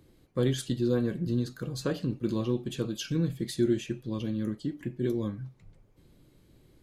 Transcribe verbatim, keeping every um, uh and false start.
Парижский дизайнер Денис Карасахин предложил печатать шины, фиксирующие положение руки при переломе.